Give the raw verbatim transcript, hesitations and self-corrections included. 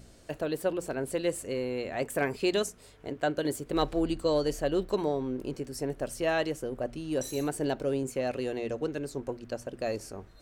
establecer los aranceles eh, a extranjeros, en tanto en el sistema público de salud como instituciones terciarias, educativas y demás en la provincia de Río Negro. Cuéntanos un poquito acerca de eso.